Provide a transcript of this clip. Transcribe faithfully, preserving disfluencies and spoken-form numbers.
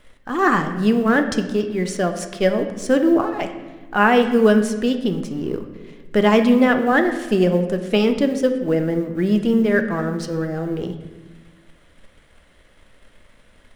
Ah, you want to get yourselves killed? So do I, I who am speaking to you. But I do not want to feel the phantoms of women wreathing their arms around me.